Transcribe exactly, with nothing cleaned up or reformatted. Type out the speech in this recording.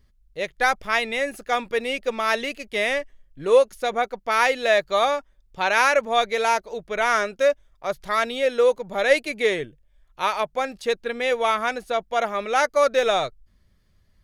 एकटा फाइनेंस कंपनीक मालिककेँ लोकसभक पाइ लऽ कऽ फरार भऽ गेलाक उपरान्त स्थानीय लोक भड़कि गेल आ अपन क्षेत्रमे वाहन सब पर हमला कऽ देलक।